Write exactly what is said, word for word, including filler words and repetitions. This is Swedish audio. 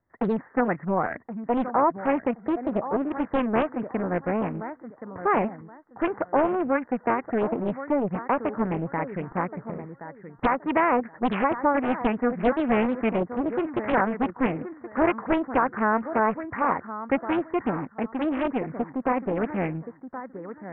And he's so much more. And he's all priced at fifty to eighty percent less than similar brands. Plus, Quince only works with factories that use safe and ethical manufacturing practices. Pack your bags with high-quality essentials you'll be wearing for vacations to come with Quince. Go to quince.com slash pack for free shipping and three hundred sixty-five day returns.